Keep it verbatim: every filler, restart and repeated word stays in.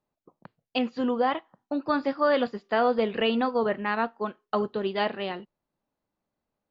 En su lugar, un Consejo de los Estados del Reino gobernaba con autoridad real.